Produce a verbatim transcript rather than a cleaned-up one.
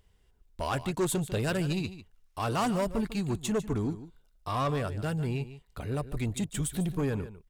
Party కోసం తయారయ్యి అలా లోపలికి వచ్చినప్పుడు ఆమె అందాన్ని కళ్ళప్పగించి చూస్తుండిపోయాను.